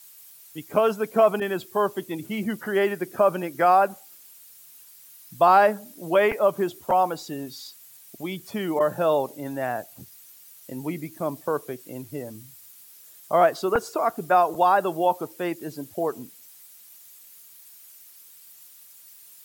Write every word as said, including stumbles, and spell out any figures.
Because the covenant is perfect, and he who created the covenant, God, by way of his promises, we too are held in that, and we become perfect in him. All right, so let's talk about why the walk of faith is important.